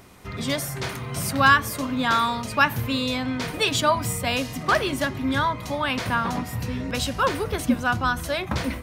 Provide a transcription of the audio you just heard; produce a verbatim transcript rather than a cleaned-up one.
Juste, sois souriante, sois fine, dis des choses safe, dis pas des opinions trop intenses, t'sais. Ben, je sais pas, vous, qu'est-ce que vous en pensez?